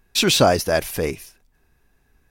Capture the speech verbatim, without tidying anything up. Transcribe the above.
Exercise that faith.